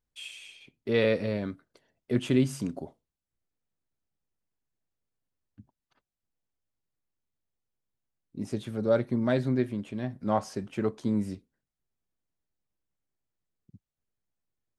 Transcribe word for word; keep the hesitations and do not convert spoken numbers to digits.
É, é, eu tirei cinco. Iniciativa do Arco e mais um d vinte, né? Nossa, ele tirou quinze.